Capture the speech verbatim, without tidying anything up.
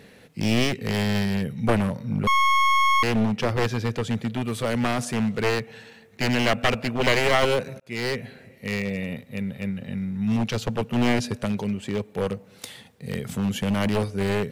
Y eh, bueno, lo que muchas veces estos institutos además siempre tienen la particularidad que eh, en, en, en muchas oportunidades están conducidos por eh, funcionarios de